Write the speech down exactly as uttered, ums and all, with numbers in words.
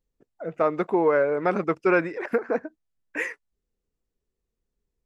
انت عندكم مالها الدكتورة دي؟